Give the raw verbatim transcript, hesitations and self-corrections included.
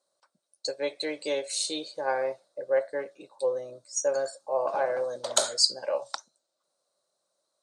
The victory gave Sheehy a record-equalling seventh All-Ireland winners' medal.